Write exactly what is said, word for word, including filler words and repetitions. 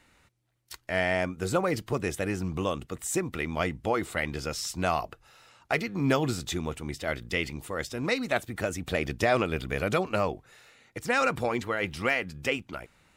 Um, there's no way to put this that isn't blunt, but simply my boyfriend is a snob. I didn't notice it too much when we started dating first, and maybe that's because he played it down a little bit. I don't know. It's now at a point where I dread date night.